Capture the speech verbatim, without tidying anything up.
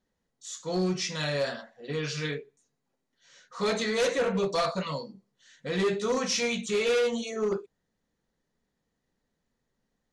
скучная лежит. Хоть ветер бы пахнул летучей тенью